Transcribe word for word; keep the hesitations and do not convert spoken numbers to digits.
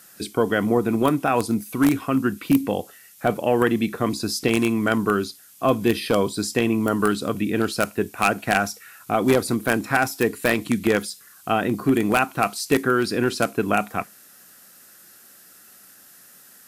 this program, more than one thousand three hundred people have already become sustaining members of this show, sustaining members of the Intercepted podcast. Uh, we have some fantastic thank you gifts, uh, including laptop stickers, Intercepted laptop